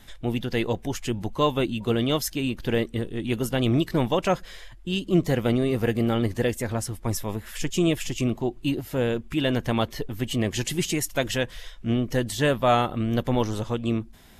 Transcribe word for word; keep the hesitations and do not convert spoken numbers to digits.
Mówi tutaj o Puszczy Bukowej i Goleniowskiej, które jego zdaniem nikną w oczach i interweniuje w regionalnych dyrekcjach Lasów Państwowych w Szczecinie, w Szczecinku i w Pile na temat wycinek. Rzeczywiście jest tak, że te drzewa na Pomorzu Zachodnim